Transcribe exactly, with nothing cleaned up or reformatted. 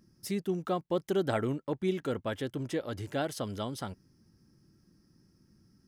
C तुमकां पत्र धाडून अपील करपाचे तुमचे अधिकार समजावन सांगता.